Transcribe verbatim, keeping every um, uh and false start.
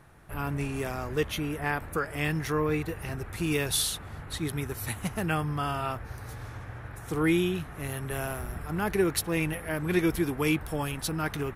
on the uh, Litchi app for Android, and the P S, excuse me, the Phantom uh, three. And uh, I'm not going to explain, I'm going to go through the waypoints. I'm not going to